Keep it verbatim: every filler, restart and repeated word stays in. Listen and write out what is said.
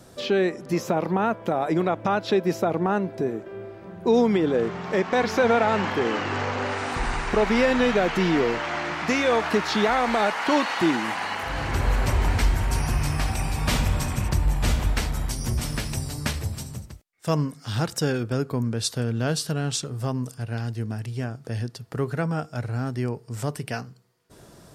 Pace disarmata, una pace disarmante, umile e perseverante. Proviene da Dio, Dio che ci ama tutti. Van harte welkom, beste luisteraars van Radio Maria bij het programma Radio Vaticaan.